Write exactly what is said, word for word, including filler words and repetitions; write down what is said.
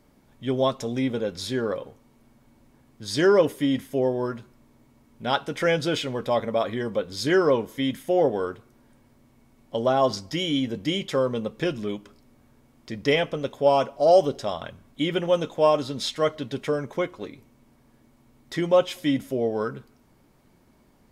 you'll want to leave it at zero. Zero feed forward, not the transition we're talking about here, but zero feed forward allows D, the D term in the P I D loop, to dampen the quad all the time, even when the quad is instructed to turn quickly. Too much feed forward